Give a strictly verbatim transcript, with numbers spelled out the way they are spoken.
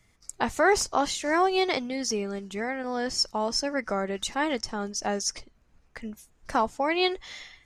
At first, Australian and New Zealand journalists also regarded Chinatowns as Californian